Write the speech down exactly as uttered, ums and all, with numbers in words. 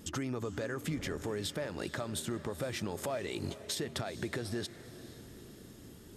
dream of a better future for his family comes through professional fighting. Sit tight because this